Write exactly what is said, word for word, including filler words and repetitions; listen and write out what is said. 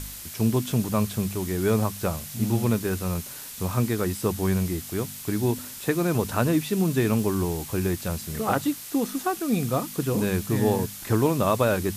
중도층 무당층 쪽의 외연 확장 이 음. 부분에 대해서는 좀 한계가 있어 보이는 게 있고요. 그리고 최근에 뭐 자녀 입시 문제 이런 걸로 걸려 있지 않습니까? 아직도 수사 중인가? 그죠? 네, 그거 네. 결론은 나와봐야 알겠지만